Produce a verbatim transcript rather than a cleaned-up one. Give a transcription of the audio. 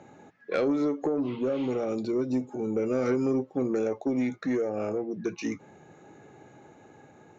Yavuze ko mu byamuranze bagikundana harimo urukundo nyakuri, kwihangana no kudacika.